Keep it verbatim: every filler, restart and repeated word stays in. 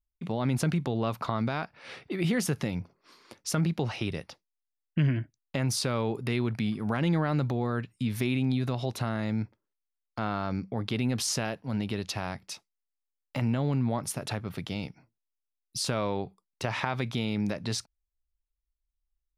people. I mean, some people love combat. Here's the thing. Some people hate it. Mm-hmm. And so they would be running around the board, evading you the whole time, um, or getting upset when they get attacked. And no one wants that type of a game. So to have a game that just